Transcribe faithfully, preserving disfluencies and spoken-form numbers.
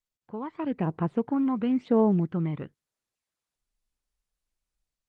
壊されたパソコンの弁償を求める。